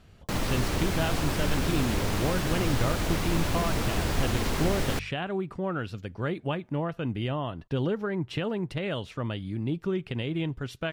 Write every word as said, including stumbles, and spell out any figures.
Since two thousand seventeen, the award-winning Dark Poutine podcast has explored the shadowy corners of the Great White North and beyond, delivering chilling tales from a uniquely Canadian perspective.